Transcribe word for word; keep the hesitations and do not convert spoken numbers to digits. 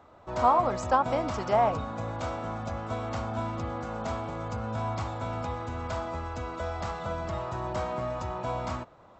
Call or stop in today.